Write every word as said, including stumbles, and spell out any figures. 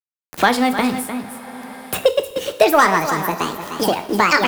Flashing lights bangs. There's a lot of other songs that bang, too, but yeah.